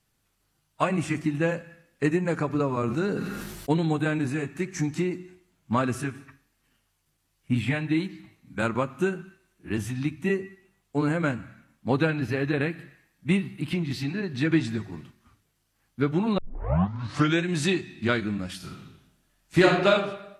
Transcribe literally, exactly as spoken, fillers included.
Aynı şekilde Edirne Kapı'da vardı. Onu modernize ettik çünkü maalesef hijyen değil, berbattı, rezillikti. Onu hemen modernize ederek bir ikincisini de Cebeci'de kurduk. Ve bununla büfelerimizi yaygınlaştırdık. Fiyatlar